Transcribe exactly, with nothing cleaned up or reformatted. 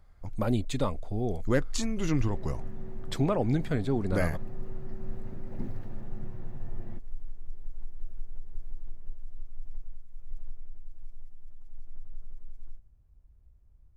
많이 있지도 않고 웹진도 좀 줄었고요. 정말 없는 편이죠, 우리나라가. 네.